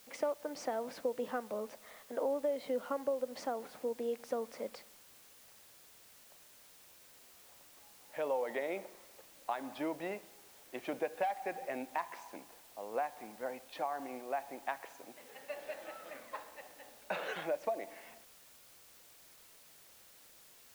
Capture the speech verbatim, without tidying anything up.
exalt themselves will be humbled, and all those who humble themselves will be exalted. Hello again, I'm Juby. If you detected an accent, a Latin, very charming Latin accent, that's funny.